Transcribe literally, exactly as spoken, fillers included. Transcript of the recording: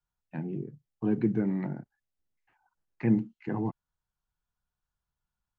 يعني قريب جدا كان هو